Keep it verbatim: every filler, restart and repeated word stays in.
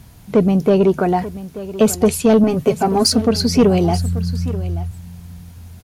Demente agrícola, especialmente famoso por sus ciruelas.